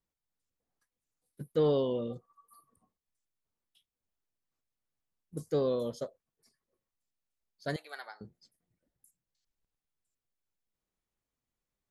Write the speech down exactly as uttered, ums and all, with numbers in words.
Betul. Betul. So, soalnya gimana, Bang?